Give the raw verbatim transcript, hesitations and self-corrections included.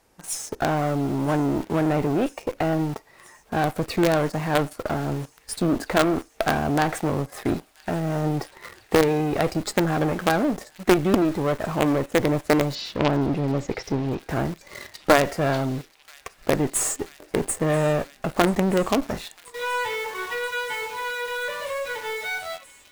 um, one one night a week, and uh, for three hours I have um, students come, uh, maximum of three, and they I teach them how to make violins. They do need to work at home if they're going to finish one during the sixteen-week time, but um, but it's it's a, a fun thing to accomplish.